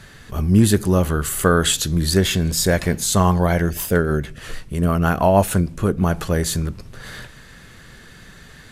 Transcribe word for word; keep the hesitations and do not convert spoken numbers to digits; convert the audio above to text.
a music lover first, musician second, songwriter third, you know, and I often put my place in the